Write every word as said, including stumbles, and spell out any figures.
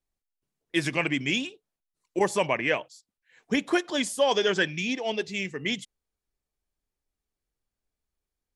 Is it going to be me or somebody else? He quickly saw that there's a need on the team for Meechie.